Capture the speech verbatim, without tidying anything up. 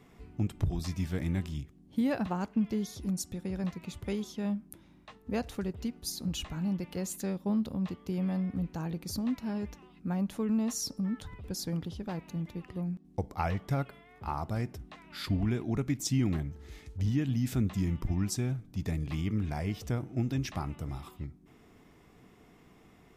und positiver Energie. Hier erwarten dich inspirierende Gespräche, wertvolle Tipps und spannende Gäste rund um die Themen mentale Gesundheit, Mindfulness und persönliche Weiterentwicklung. Ob Alltag, Arbeit, Schule oder Beziehungen, wir liefern dir Impulse, die dein Leben leichter und entspannter machen.